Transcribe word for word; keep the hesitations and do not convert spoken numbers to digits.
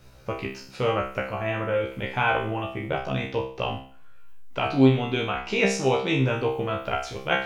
akit fölvettek a helyemre, őt még három hónapig betanítottam. Tehát úgymond ő már kész volt, minden dokumentációt meg